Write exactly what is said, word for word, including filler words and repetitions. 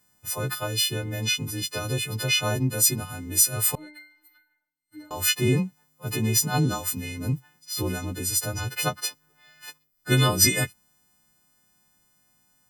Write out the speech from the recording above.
Erfolgreiche Menschen sich dadurch unterscheiden, dass sie nach einem Misserfolg aufstehen und den nächsten Anlauf nehmen, solange bis es dann halt klappt. Genau, sie